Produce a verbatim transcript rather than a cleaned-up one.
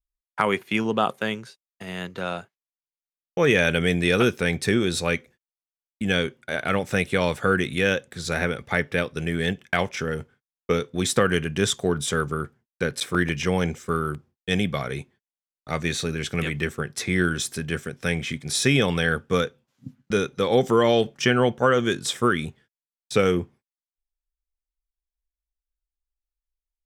how we feel about things, and uh Well, yeah, and I mean the other thing too is like, you know, I I don't think y'all have heard it yet because I haven't piped out the new in- outro, but we started a Discord server that's free to join for anybody. Obviously, there's going to be yep. different tiers to different things you can see on there, but the the overall general part of it is free. So